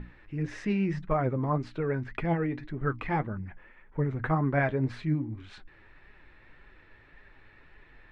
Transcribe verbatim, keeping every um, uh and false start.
He is seized by the monster and carried to her cavern, where the combat ensues.